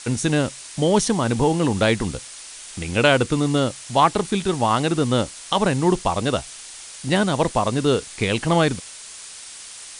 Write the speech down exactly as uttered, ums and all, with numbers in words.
ഫ്രണ്ട്സിന് മോശം അനുഭവങ്ങൾ ഉണ്ടായിട്ടുണ്ട്. നിങ്ങളുടെ അടുത്ത് നിന്ന് വാട്ടർ ഫിൽറ്റർ വാങ്ങരുതെന്ന് അവർ എന്നോട് പറഞ്ഞതാ. ഞാൻ അവർ പറഞ്ഞത് കേൾക്കണമായിരുന്നു.